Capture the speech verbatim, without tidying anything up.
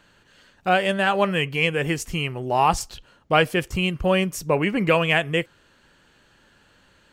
uh, in that one, in a game that his team lost by fifteen points. But we've been going at Nick